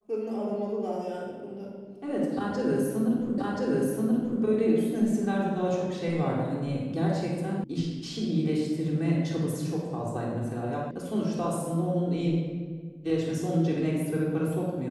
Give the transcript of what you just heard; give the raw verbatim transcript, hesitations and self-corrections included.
Haklarını aramalılar yani bunda. Evet bence de sanırım bence de sanırım böyle üst nesillerde daha çok şey vardı. Hani gerçekten işi iyileştirme çabası çok fazlaydı mesela ya. Sonuçta aslında onun iyileşmesi onun cebine ekstra bir para sokmuyor.